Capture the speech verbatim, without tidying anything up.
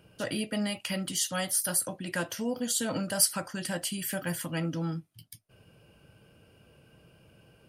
Ebene kennt die Schweiz das obligatorische und das fakultative Referendum.